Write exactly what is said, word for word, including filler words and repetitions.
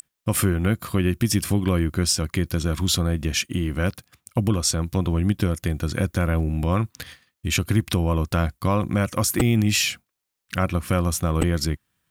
a főnök, hogy egy picit foglaljuk össze a kétezer-huszonegyes évet, abból a szempontból, hogy mi történt az Ethereumban és a kriptovalutákkal, mert azt én is átlag felhasználó érzék